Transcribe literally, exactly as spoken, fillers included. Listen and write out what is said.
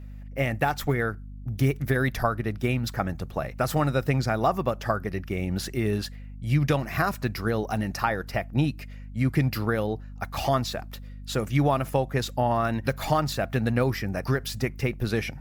And that's where ga- very targeted games come into play. That's one of the things I love about targeted games is you don't have to drill an entire technique. You can drill a concept. So if you want to focus on the concept and the notion that grips dictate position,